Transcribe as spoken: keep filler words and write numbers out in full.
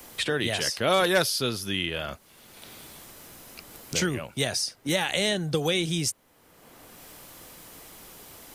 Dexterity yes. check. Oh, yes, says the... Uh, True, yes. Yeah, and the way he's